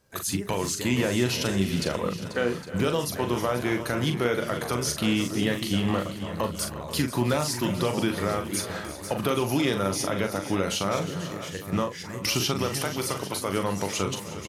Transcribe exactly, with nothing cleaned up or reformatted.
Akcji polskiej ja jeszcze nie widziałem. Biorąc pod uwagę kaliber aktorski, jakim od kilkunastu dobrych lat obdarowuje nas Agata Kulesza, no przyszedłem z tak wysoko postawioną poprzeczką.